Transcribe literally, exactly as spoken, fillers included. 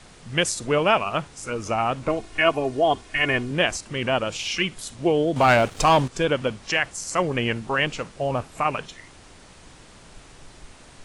Miss Willella says I don't ever want any nest made out of sheep's wool by a tomtit of the Jacksonian branch of ornithology.